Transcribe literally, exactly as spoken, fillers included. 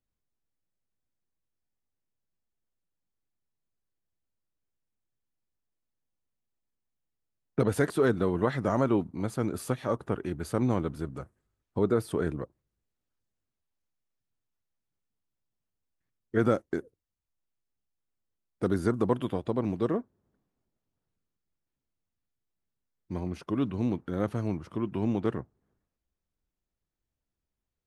طب اسالك سؤال، لو الواحد عمله مثلا الصحي اكتر ايه، بسمنه ولا بزبده؟ هو ده السؤال بقى. ايه ده؟ طب الزبده برضو تعتبر مضره؟ ما هو مش كل الدهون مد... انا فاهم مش كل الدهون مضره.